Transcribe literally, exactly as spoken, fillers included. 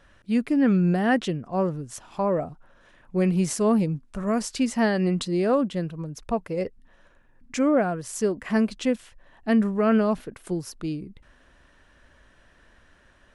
You can imagine Oliver's horror when he saw him thrust his hand into the old gentleman's pocket, draw out a silk handkerchief, and run off at full speed.